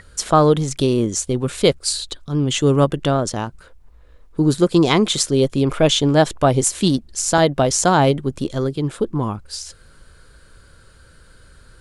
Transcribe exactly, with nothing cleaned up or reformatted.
followed his gaze. They were fixed on Monsieur Robert Darzac, who was looking anxiously at the impression left by his feet side by side with the elegant footmarks.